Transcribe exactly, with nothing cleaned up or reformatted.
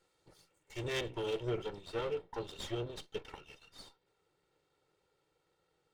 Tiene el poder de organizar concesiones petroleras.